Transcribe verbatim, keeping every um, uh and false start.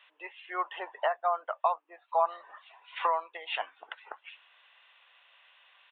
dispute his account of this confrontation.